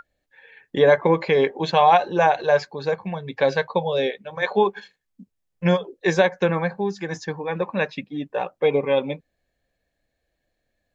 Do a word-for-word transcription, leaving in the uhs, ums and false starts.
Y era como que usaba la, la excusa como en mi casa como de, no me ju no, exacto, no me juzguen, estoy jugando con la chiquita, pero realmente